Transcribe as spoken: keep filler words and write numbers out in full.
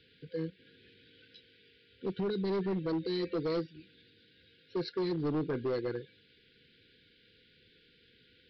होता है, तो थोड़ा बेनिफिट बनता है। तो गाइस सब्सक्राइब जरूर कर दिया करें।